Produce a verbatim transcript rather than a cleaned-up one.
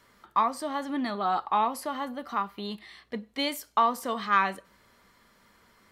Also has vanilla, also has the coffee, but this also has